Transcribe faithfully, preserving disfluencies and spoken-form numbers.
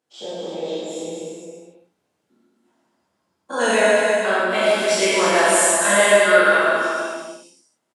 Short vacancies. Hello there. Um, thank you for speaking with us. I know you're um,